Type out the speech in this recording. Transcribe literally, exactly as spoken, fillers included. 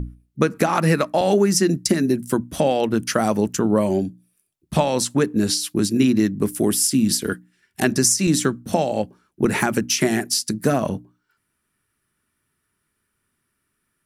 But God had always intended for Paul to travel to Rome. Paul's witness was needed before Caesar, and to Caesar, Paul would have a chance to go.